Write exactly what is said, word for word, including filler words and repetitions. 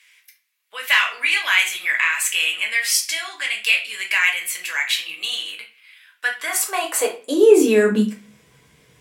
without realizing you're asking, and they're still going to get you the guidance and direction you need. But this makes it easier because